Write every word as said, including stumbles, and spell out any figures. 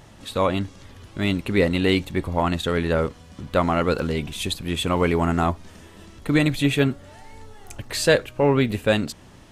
starting. I mean, it could be any league, to be quite honest. I really don't, don't matter about the league. It's just the position I really want to know. Could be any position, except probably defence.